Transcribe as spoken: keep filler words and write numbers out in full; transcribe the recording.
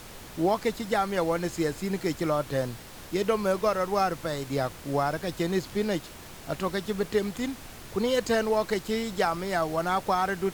woke ci jam ya won siasi ni ke ci loten ye do me goro war pe dia war ka chen spinach atoke ci betemtin kuni eten woke ci jam ya wona kwar du